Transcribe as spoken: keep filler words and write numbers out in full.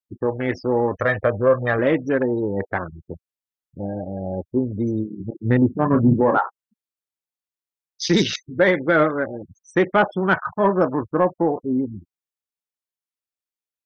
ci ho messo trenta giorni a leggere e tanto. Eh, quindi me li sono divorati. Sì, beh, beh, se faccio una cosa purtroppo io-